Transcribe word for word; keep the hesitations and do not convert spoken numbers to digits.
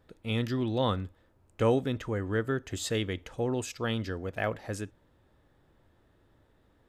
Andrew Lunn dove into a river to save a total stranger without hesitation.